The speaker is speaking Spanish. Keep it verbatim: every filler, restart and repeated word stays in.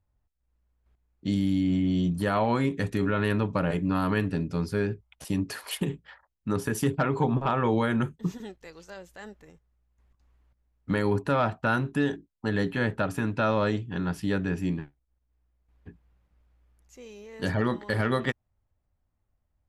Y ya hoy estoy planeando para ir nuevamente, entonces siento que no sé si es algo malo o bueno. ¿Te gusta bastante? Me gusta bastante el hecho de estar sentado ahí en las sillas de cine. Sí, es Es algo, es cómodo. algo que